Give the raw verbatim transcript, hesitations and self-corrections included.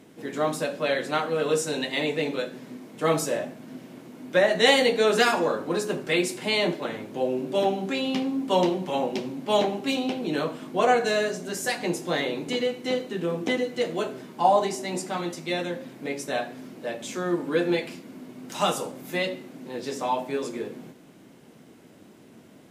If your drum set player is not really listening to anything but drum set. But then it goes outward. What is the bass pan playing? Boom, boom, beam, boom, boom, boom, beam. You know, what are the the seconds playing? Did it, did it, did it, did. What all these things coming together makes that that true rhythmic puzzle fit, and it just all feels good.